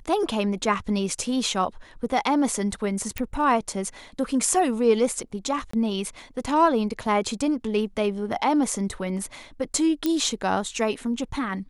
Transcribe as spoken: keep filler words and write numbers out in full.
Then came the Japanese tea shop, with the Emerson twins as proprietors, looking so realistically Japanese that Arlene declared she didn't believe they were the Emerson twins, but two geisha girls straight from Japan.